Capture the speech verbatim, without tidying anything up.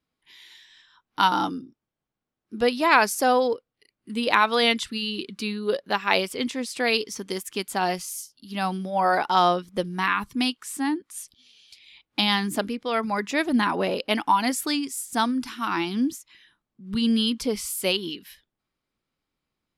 Um, but yeah, so the Avalanche, we do the highest interest rate. So this gets us, you know, more of the math makes sense. And some people are more driven that way. And honestly, sometimes we need to save.